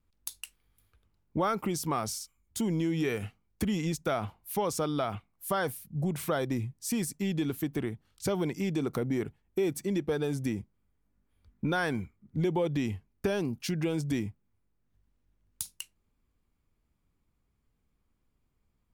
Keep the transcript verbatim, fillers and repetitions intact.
one Christmas, two New Year, three Easter, four Salah, five Good Friday, six Eid al-Fitr, seven Eid al-Kabir, eight Independence Day, nine Labor Day, ten Children's Day.